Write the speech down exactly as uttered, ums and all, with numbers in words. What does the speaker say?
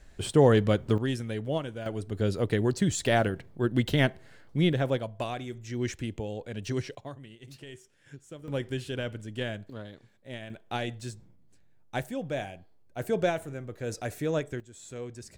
the story, but the reason they wanted that was because, okay, we're too scattered. We're, we can't, we need to have like a body of Jewish people and a Jewish army in case something like this shit happens again. Right. And I just, I feel bad. I feel bad for them because I feel like they're just so dis-